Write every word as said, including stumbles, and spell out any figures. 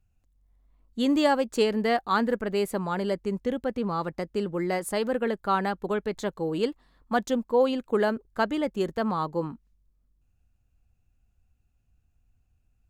இந்தியாவைச் சேர்ந்த ஆந்திரப் பிரதேச மாநிலத்தின் திருப்பதி மாவட்டத்தில் உள்ள சைவர்களுக்கான புகழ்பெற்ற கோயில் மற்றும் கோயில் குளம் கபில தீர்த்தம் ஆகும்.